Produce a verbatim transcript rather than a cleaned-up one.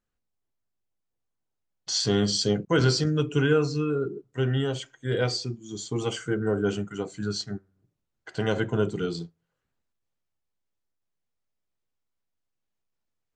Sim, sim. Pois, assim, de natureza, para mim, acho que essa dos Açores, acho que foi a melhor viagem que eu já fiz, assim, que tem a ver com a natureza.